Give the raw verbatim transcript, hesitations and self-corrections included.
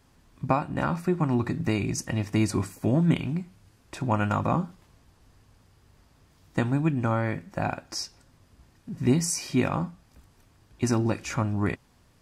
But now if we want to look at these, and if these were forming to one another, then we would know that this here is electron rich.